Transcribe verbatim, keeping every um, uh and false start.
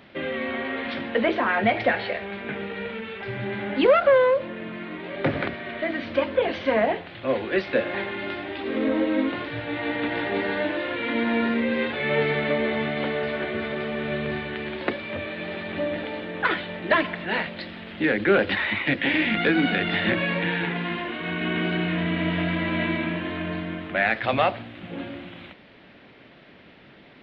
This aisle, next usher. Yoo-hoo! There's a step there, sir. Oh, is there? I like that. Yeah, good. Isn't it? May I come up?